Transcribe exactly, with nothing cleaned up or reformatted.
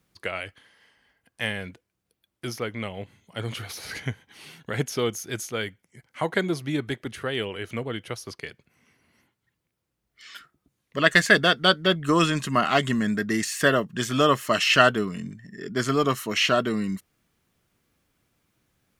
guy, and it's like, no, I don't trust this guy. Right? So it's it's like, how can this be a big betrayal if nobody trusts this kid? But like I said, that, that, that goes into my argument that they set up. There's a lot of foreshadowing. There's a lot of foreshadowing.